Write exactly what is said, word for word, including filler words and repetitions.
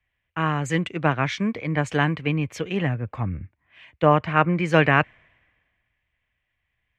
A sind überraschend in das Land Venezuela gekommen. Dort haben die Soldaten